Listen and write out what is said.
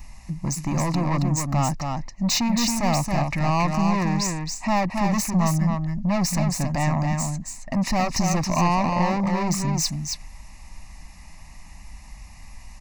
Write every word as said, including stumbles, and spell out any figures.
It was the older woman's thought, and she herself, after all the years, had for this moment no sense of balance, and felt as if all old reasons